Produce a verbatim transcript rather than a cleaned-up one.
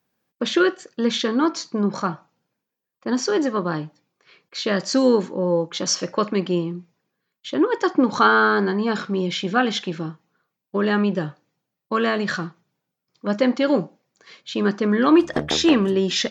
פשוט לשנות תנוחה. תנסו את זה בבית. כשעצוב או כשהספקות מגיעים, שנו את התנוחה נניח מישיבה לשכיבה, או לעמידה, או להליכה. ואתם תראו שאם אתם לא מתעקשים להישאר